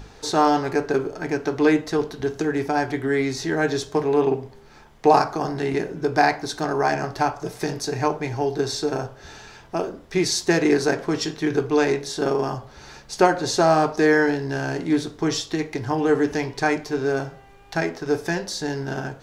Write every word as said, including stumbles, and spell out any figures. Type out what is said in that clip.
On, I got the I got the blade tilted to thirty-five degrees. Here I just put a little block on the the back that's going to ride on top of the fence to help me hold this uh, uh, piece steady as I push it through the blade. So uh, start the saw up there and uh, use a push stick and hold everything tight to the tight to the fence and uh,